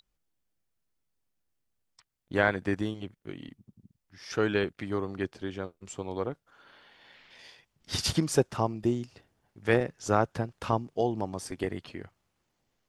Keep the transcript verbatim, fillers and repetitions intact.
Yani dediğin gibi şöyle bir yorum getireceğim son olarak. Hiç kimse tam değil ve zaten tam olmaması gerekiyor.